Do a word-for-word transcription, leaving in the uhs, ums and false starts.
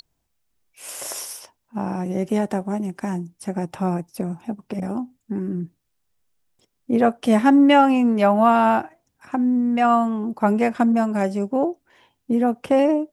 아, 예리하다고 하니까 제가 더 좀 해볼게요. 음, 이렇게 한 명인 영화, 한 명, 관객 한 명 가지고 이렇게